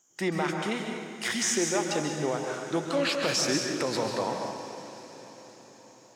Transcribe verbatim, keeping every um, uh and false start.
T'es marqué Chris Evert, Yannick Noah. Donc quand je passais de temps en temps,